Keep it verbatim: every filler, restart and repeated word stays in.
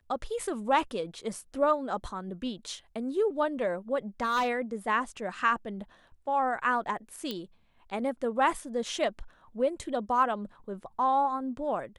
A piece of wreckage is thrown upon the beach, and you wonder what dire disaster happened far out at sea, and if the rest of the ship went to the bottom with all on board.